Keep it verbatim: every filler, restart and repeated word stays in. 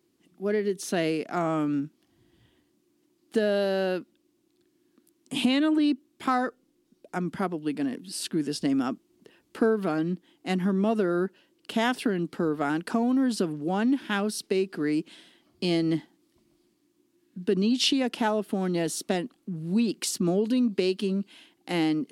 what did it say? Um, the Hanley Par, I'm probably going to screw this name up, Purvan, and her mother, Catherine Purvan, co-owners of One House Bakery in Benicia, California, spent weeks molding, baking, and